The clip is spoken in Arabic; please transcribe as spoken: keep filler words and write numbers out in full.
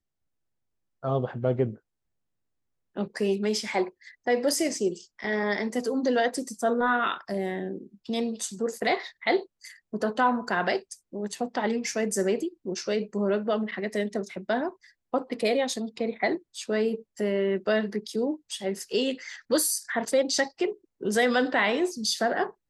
اه بحبها جدا. اوكي ماشي حلو. طيب بص يا سيدي، آه انت تقوم دلوقتي تطلع آه اتنين صدور فراخ حلو، وتقطعهم مكعبات وتحط عليهم شوية زبادي وشوية بهارات بقى من الحاجات اللي انت بتحبها. حط كاري عشان الكاري حلو، شوية آه باربيكيو مش عارف ايه. بص حرفيا شكل زي ما انت عايز مش فارقة.